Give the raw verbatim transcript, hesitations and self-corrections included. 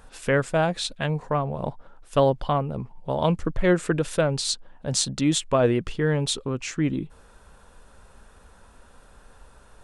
Fairfax and Cromwell fell upon them while unprepared for defense and seduced by the appearance of a treaty.